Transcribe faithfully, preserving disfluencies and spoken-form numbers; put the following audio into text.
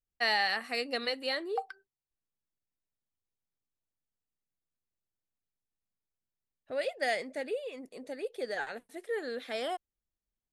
آه، حاجة جماد يعني. هو ايه ده؟ انت ليه انت ليه كده؟ على فكرة الحياة